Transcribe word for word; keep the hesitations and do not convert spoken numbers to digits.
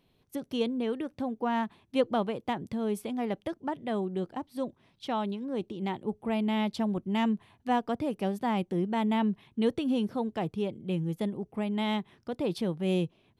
Dự kiến nếu được thông qua, việc bảo vệ tạm thời sẽ ngay lập tức bắt đầu được áp dụng cho những người tị nạn Ukraine trong một năm và có thể kéo dài tới ba năm nếu tình hình không cải thiện để người dân Ukraine có thể trở về